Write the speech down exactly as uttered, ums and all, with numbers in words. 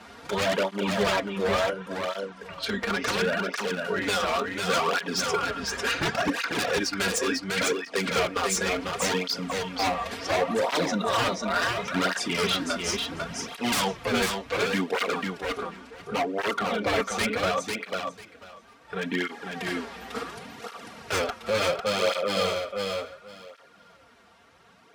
I don't mean blood, blood, blood. Should we kind of clear that? Clear that? No, no, I just, I just, I just mentally, mentally think about not saying, not saying some ums. Well, ums and ahs and pronunciation, pronunciation. No, but I, but I do work, I do work on, not work on it, but I think about, think about, and I do, and I do. Uh, uh, uh, uh, uh.